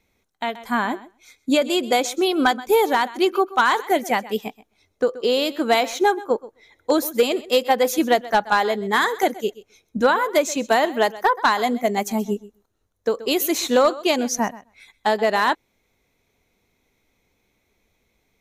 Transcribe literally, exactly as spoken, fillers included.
अर्थात यदि दशमी मध्य रात्रि को पार कर जाती है तो एक वैष्णव को उस दिन एकादशी व्रत का पालन ना करके द्वादशी पर व्रत का पालन करना चाहिए। तो इस श्लोक के अनुसार अगर आप